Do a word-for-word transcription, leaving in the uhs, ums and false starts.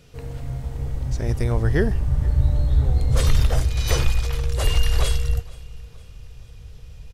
Is there anything over here?